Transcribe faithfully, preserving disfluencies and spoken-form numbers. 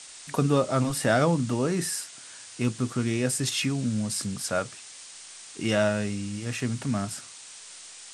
Quando anunciaram o dois, eu procurei assistir o um, assim, sabe? E aí achei muito massa.